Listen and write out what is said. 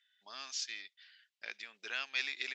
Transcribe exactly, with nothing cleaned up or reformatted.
romance, é, de um drama, ele, ele